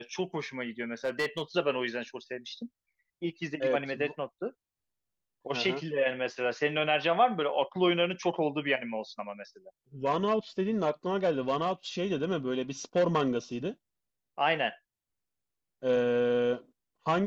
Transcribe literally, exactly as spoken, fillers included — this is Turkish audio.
çok hoşuma gidiyor. Mesela Death Note'u da ben o yüzden çok sevmiştim. İlk izlediğim evet, anime bu... Death Note'tu. O Hı-hı. şekilde yani mesela. Senin önereceğin var mı? Böyle akıl oyunlarının çok olduğu bir anime olsun ama mesela. One Out dediğin aklıma geldi. One Out şeydi değil mi? Böyle bir spor mangasıydı. Aynen. Ee, hangi